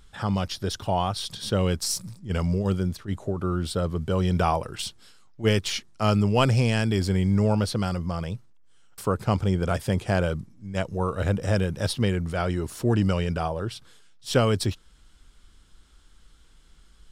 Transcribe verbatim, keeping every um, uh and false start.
how much this cost. So it's, you know, more than three quarters of a billion dollars, which on the one hand is an enormous amount of money for a company that I think had a net worth, had, had an estimated value of forty million dollars. So it's a